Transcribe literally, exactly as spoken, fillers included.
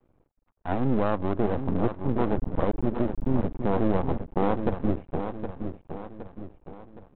Ein Jahr wurde er vom Luxemburger Zweitligisten Victoria Rosport verpflichtet.